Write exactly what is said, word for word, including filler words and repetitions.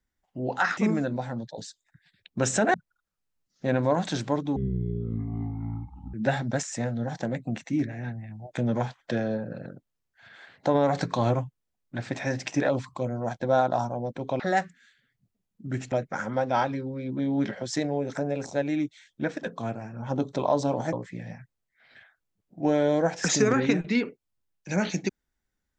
واحسن من البحر المتوسط. بس انا يعني ما روحتش برضو دهب، بس يعني رحت اماكن كتيره. يعني ممكن رحت آه، طبعا رحت القاهره، لفيت حتت كتير قوي في القاهره. رحت بقى الاهرامات وكل بتاعت محمد علي و- و- والحسين والخان الخليلي. لفيت القاهره يعني، حديقه الازهر وحلوه فيها يعني. ورحت بس الاماكن اسكندريه. دي الاماكن دي